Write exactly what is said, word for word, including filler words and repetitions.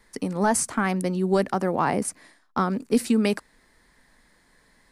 in less time than you would otherwise. Um, if you make